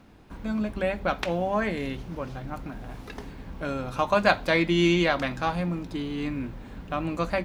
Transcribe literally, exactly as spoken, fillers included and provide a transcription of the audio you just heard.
เรื่องเล็กๆแบบโอ้ยบ่นอะไรนักหนาเออเขาก็แบบใจดีอยากแบ่งข้าวให้มึงกินแล้วมึงก็แค่